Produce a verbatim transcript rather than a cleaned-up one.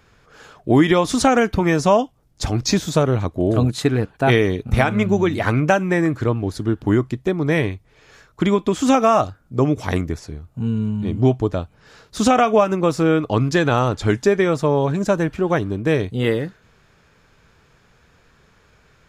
오히려 수사를 통해서 정치 수사를 하고 정치를 했다. 예, 대한민국을 음. 양단내는 그런 모습을 보였기 때문에 그리고 또 수사가 너무 과잉됐어요. 음. 예, 무엇보다 수사라고 하는 것은 언제나 절제되어서 행사될 필요가 있는데 예.